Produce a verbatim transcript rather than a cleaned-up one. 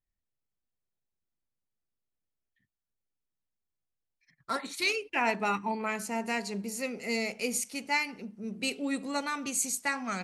A- Şey galiba onlar Serdar'cığım bizim e, eskiden bir uygulanan bir sistem var.